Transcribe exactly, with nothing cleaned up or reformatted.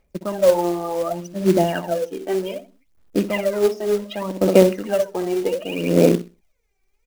cuando hacen videos así también. Y también me gustan mucho porque a veces las ponen de que